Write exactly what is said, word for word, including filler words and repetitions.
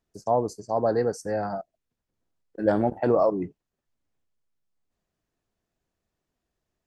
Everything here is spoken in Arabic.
صعب بس صعب عليه، بس هي العموم حلو قوي.